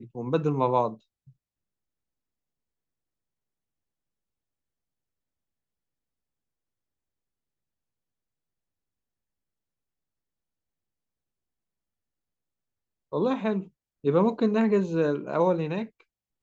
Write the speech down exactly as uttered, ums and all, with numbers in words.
ونبدل مع بعض. والله حلو، يبقى ممكن نحجز الأول هناك